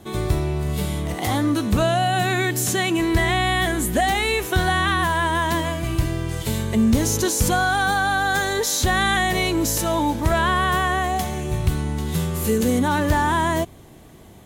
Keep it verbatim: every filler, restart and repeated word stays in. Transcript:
and the birds singing as they fly, and Mister Sun shining so bright, filling our lives.